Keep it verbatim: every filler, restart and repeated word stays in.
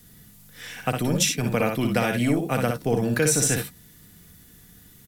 Atunci împăratul Dariu a dat poruncă să se